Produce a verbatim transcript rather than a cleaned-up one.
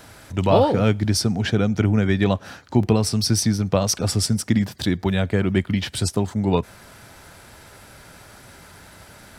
V dobách, oh. kdy jsem o šedém trhu nevěděla, koupila jsem si Season Pass k Assassin's Creed tři, po nějaké době klíč přestal fungovat.